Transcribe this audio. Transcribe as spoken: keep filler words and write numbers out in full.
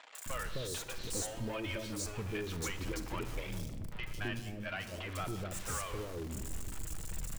First, a small body of subordinates waited upon me, demanding that I give up the throne.